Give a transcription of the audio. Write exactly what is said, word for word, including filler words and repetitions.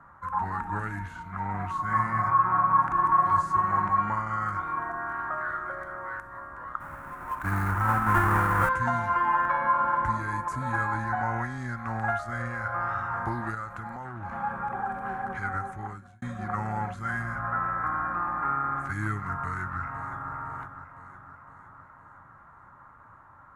Boy Grace, you know what I'm saying? There's something on my mind. Dead homies, R I P. P A T L E M O N, know what I'm saying? Booby out the mo. Heaven for a G, you know what I'm saying? Feel me, baby.